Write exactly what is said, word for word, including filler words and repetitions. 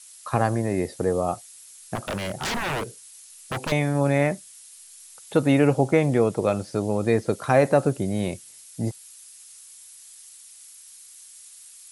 絡みで、それは。なんかね、ある保険をね、ちょっといろいろ保険料とかの都合で、それ変えたときに、